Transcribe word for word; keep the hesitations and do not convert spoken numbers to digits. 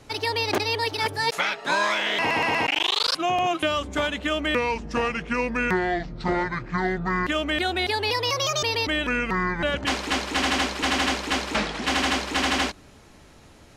Kill me in the name like you know, fat boy! No, Dell's trying to kill me! Dell's trying to kill me! Dell's trying to kill me! Kill me! Kill me! Kill me! Kill me! Kill me! Kill me! Kill me!